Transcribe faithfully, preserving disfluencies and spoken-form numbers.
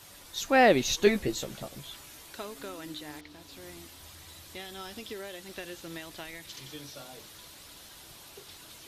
I swear he's stupid sometimes. Coco and Jack, that's right. Yeah, no, I think you're right. I think that is the male tiger. He's inside.